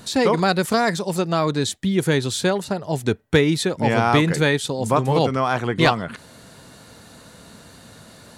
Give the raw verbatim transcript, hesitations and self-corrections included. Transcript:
Zeker, Toch? Maar de vraag is of dat nou de spiervezels zelf zijn, of de pezen, of ja, het bindweefsel, okay. of Wat wordt er nou eigenlijk ja. langer?